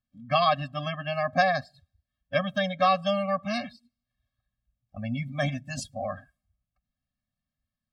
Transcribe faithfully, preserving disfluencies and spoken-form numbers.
God has delivered in our past. Everything that God's done in our past. I mean, you've made it this far.